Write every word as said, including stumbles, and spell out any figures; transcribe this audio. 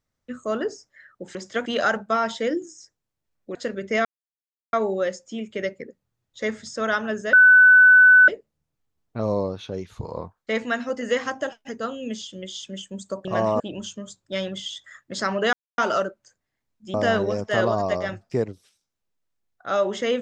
خالص، وفي الاستراك فيه اربع شيلز والشر بتاعه ستيل كده كده. شايف الصورة عاملة ازاي؟ اه شايفه اه شايف منحوت ازاي؟ حتى الحيطان مش مش مش مستقيم، اه منحوت مش مش يعني مش مش عمودية على الارض، دي اه هي واخدة واخدة طالعة جنب. كيرف. اه وشايف